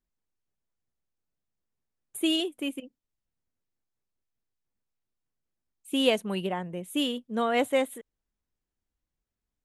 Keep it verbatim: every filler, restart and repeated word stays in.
Sí, sí, sí. Sí, es muy grande. Sí, no, ese es